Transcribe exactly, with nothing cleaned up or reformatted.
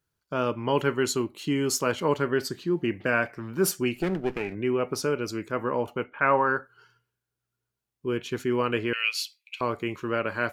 Uh, Multiversal Q slash Ultiversal Q will be back this weekend with a new episode as we cover Ultimate Power, which if you want to hear us talking for about a half